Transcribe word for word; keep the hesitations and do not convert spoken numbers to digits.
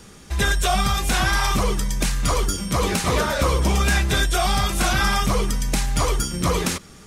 The dogs out. Who let the dogs out?